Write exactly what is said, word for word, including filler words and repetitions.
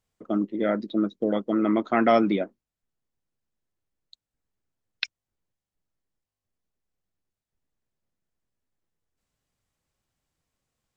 कम, ठीक है, आधी चम्मच थोड़ा कम नमक, हाँ डाल दिया।